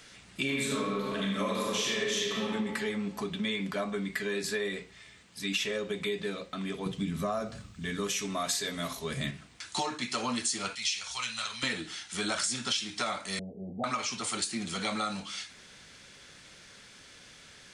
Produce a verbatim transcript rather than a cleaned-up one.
עם זאת, אני מאוד חושש שכמו במקרים קודמים, גם במקרה זה, זה יישאר בגדר אמירות בלבד, ללא שום מעשה מאחוריהן. כל פתרון יצירתי שיכול לנרמל ולהחזיר את השליטה גם לרשות הפלסטינית וגם לנו